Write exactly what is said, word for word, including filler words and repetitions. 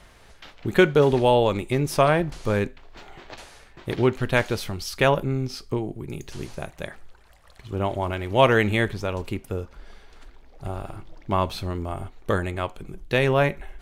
We could build a wall on the inside, but it would protect us from skeletons. Oh, we need to leave that there, because we don't want any water in here, because that'll keep the uh, mobs from uh, burning up in the daylight.